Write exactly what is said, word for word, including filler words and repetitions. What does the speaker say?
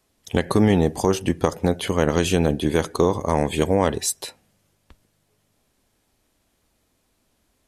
La commune est proche du parc naturel régional du Vercors à environ à l'est.